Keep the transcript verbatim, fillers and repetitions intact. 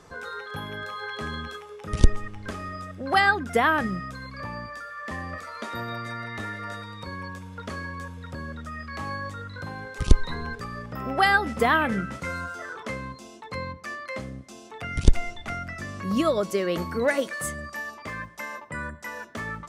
Well done! Well done! You're doing great!